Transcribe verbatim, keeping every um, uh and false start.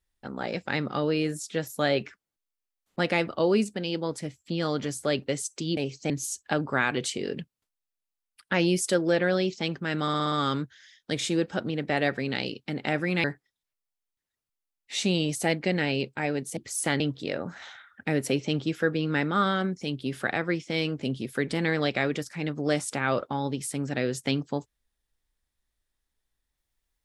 in life. I'm always just like, like I've always been able to feel just like this deep sense of gratitude. I used to literally thank my mom, like she would put me to bed every night, and every night she said goodnight, I would say, thank you. I would say, thank you for being my mom. Thank you for everything. Thank you for dinner. Like I would just kind of list out all these things that I was thankful for.